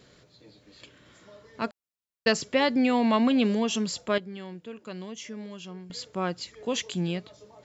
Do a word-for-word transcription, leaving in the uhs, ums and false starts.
А когда спят днем, а мы не можем спать днем, только ночью можем спать. Кошки нет.